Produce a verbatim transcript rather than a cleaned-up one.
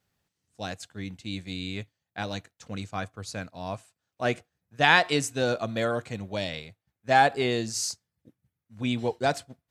flat screen T V at like twenty-five percent off. Like that is the American way. That is we. That's